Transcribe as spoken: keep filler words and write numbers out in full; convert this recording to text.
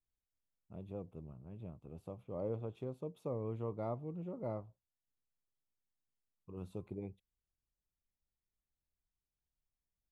Não adianta, mano, não adianta. Era só futebol. Aí eu só tinha essa opção. Eu jogava ou não jogava. O professor queria.